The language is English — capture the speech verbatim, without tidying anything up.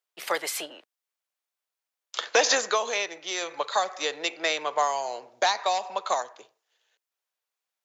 for the seed. Let's just go ahead and give McCarthy a nickname of our own. Back off McCarthy.